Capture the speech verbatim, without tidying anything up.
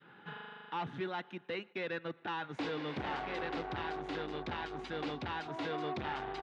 A fila que tem querendo tá no seu lugar, querendo tá no seu lugar, no seu lugar, no seu lugar.